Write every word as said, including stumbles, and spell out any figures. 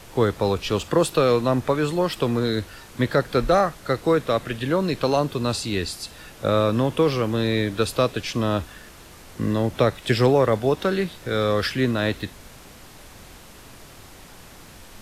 Ой, получилось. Просто нам повезло, что мы, мы как-то, да, какой-то определенный талант у нас есть. Но тоже мы достаточно, ну так, тяжело работали, шли на эти